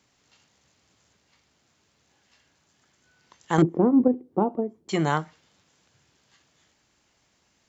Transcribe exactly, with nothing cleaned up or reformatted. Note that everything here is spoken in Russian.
ансамбль папа стена